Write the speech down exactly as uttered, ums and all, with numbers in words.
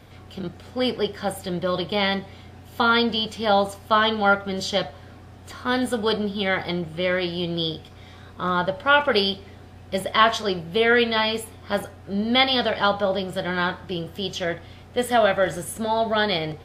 Completely custom built again. Fine details, fine workmanship, tons of wood in here, and very unique. Uh, the property is actually very nice, has many other outbuildings that are not being featured. This, however, is a small run-in